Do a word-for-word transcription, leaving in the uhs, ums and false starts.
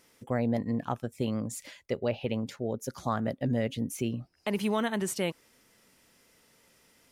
agreement and other things that we're heading towards a climate emergency. And if you want to understand